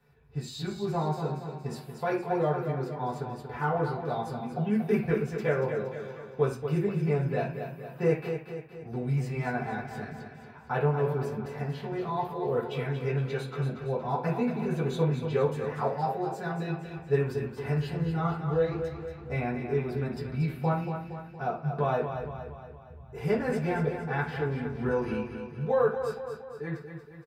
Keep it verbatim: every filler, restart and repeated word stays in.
His suit was awesome, his fight choreography was awesome, his powers looked awesome. The only thing that was terrible was giving him that thick Louisiana accent. I don't know if it was intentionally awful or if Channing Tatum just couldn't pull it off. I think because there were so many jokes and how awful it sounded that it was intentionally not great and it was meant to be funny. Uh, but him as Gambit actually really worked.